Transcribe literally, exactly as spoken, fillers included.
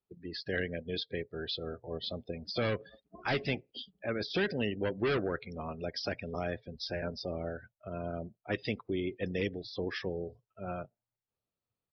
would be staring at newspapers or, or something. So I think I mean, certainly what we're working on, like Second Life and Sansar, um, I think we enable social uh,